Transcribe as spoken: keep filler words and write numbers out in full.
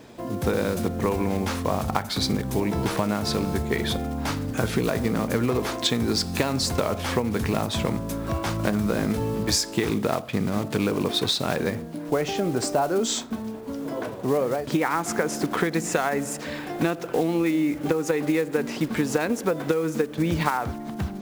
The, the problem of uh, access and equality to financial education. I feel like, you know, a lot of changes can start from the classroom and then be scaled up, you know, at the level of society. Question the status. Right. He asks us to criticize not only those ideas that he presents, but those that we have.